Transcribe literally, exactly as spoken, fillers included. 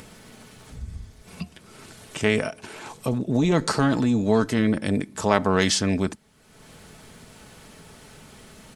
Okay, uh, we are currently working in collaboration with